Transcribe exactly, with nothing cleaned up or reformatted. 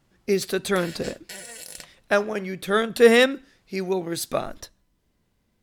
is to turn to him. And when you turn to him, he will respond.